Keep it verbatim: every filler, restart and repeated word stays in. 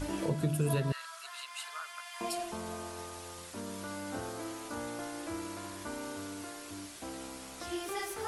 O kültür üzerine diyebileceğim bir şey var mı?